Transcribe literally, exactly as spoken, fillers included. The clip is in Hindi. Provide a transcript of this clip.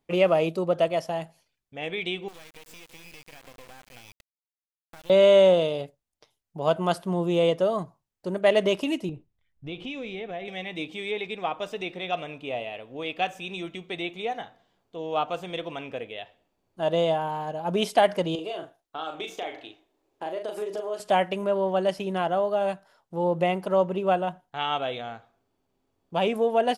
बढ़िया भाई, तू बता कैसा है। मैं भी ठीक हूँ भाई, वैसे ही फिल्म देख रहा था तो डार्क नाइट। अरे बहुत मस्त मूवी है ये तो। तूने पहले देखी नहीं थी? देखी हुई है भाई, मैंने देखी हुई है, लेकिन वापस से देखने का मन किया यार। वो एक आध सीन यूट्यूब पे देख लिया ना, तो वापस से मेरे को मन कर गया। अरे यार, अभी स्टार्ट करिए क्या? हाँ, अभी स्टार्ट की। अरे तो फिर तो वो स्टार्टिंग में वो वाला सीन आ रहा होगा, वो बैंक रॉबरी वाला। हाँ भाई हाँ। भाई वो वाला